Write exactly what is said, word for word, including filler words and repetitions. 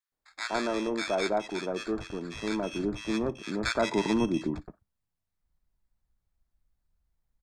Han nahi nunca irakur daitezkeen zenbait iruzkinek neskak urrundu ditut.